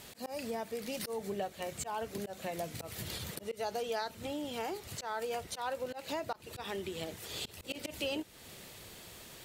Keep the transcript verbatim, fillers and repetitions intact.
है, यहाँ पे भी दो गुलक है, चार गुलक है लगभग, मुझे ज़्यादा याद नहीं है, चार या चार गुलक है, बाकी का हंडी है। ये जो टेन